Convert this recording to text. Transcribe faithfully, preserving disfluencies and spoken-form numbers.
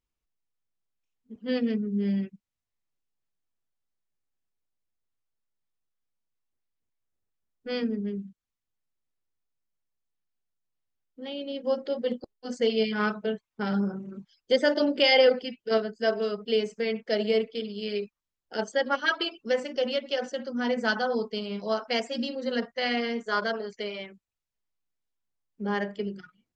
हम्म हम्म हम्म हम्म हम्म, हम्म। नहीं नहीं, वो तो बिल्कुल सही है यहाँ पर। हाँ हाँ हाँ, जैसा तुम कह रहे हो कि अ, मतलब प्लेसमेंट करियर के लिए अवसर वहां पे, वैसे करियर के अवसर तुम्हारे ज्यादा होते हैं और पैसे भी मुझे लगता है ज्यादा मिलते हैं भारत के मुकाबले।